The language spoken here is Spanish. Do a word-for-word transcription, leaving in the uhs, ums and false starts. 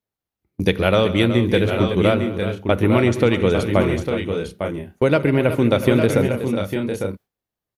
Declarado Bien de Interés Cultural, Patrimonio Histórico de España. Fue la primera fundación de esta